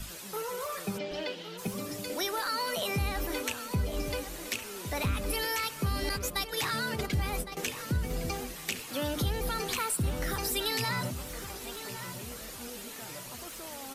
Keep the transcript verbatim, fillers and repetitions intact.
We were only eleven, but acting like grown-ups, like we are in the press. Drinking from plastic cups, singing love.